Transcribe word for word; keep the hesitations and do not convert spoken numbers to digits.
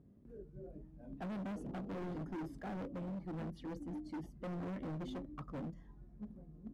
Our bus operator includes Scarlett Band, who run services to Spennymoor and Bishop Auckland.